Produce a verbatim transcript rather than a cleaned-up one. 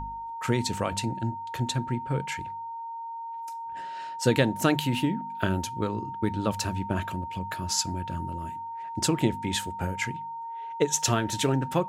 creative writing and contemporary poetry. So again, thank you, Hugh, and we'll, we'd love to have you back on the podcast somewhere down the line. And talking of beautiful poetry, it's time to join the podcast.